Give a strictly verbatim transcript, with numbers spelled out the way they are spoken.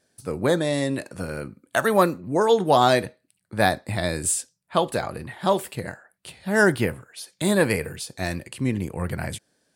the women, the everyone worldwide that has helped out in healthcare, caregivers, innovators, and community organizers.